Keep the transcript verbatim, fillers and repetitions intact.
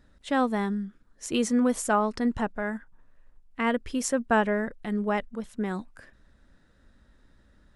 Shell them, season with salt and pepper, add a piece of butter and wet with milk.